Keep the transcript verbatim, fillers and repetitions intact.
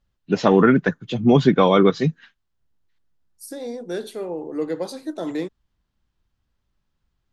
desaburrirte, escuchas música o algo así. Sí, de hecho, lo que pasa es que también